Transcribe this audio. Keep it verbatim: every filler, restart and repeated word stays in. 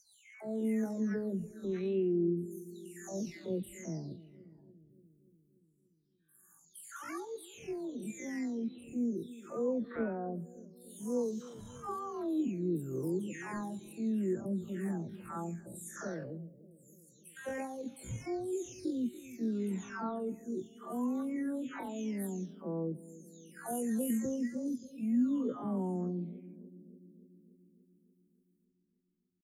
Number three, also trash. Oprah will call you after you open up office her. But I tend to see how to own the financials of the business you own.